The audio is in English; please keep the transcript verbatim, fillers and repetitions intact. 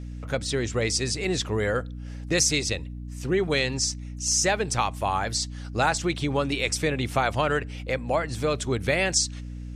Cup Series races in his career. This season, three wins, seven top fives. Last week, he won the Xfinity five hundred at Martinsville to advance